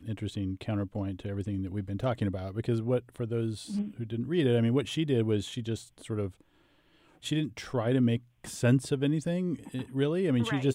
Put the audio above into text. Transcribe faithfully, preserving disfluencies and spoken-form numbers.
interesting counterpoint to everything that we've been talking about, because what, for those mm-hmm. who didn't read it, I mean, what she did was she just sort of, she didn't try to make sense of anything, really. I mean, right. she just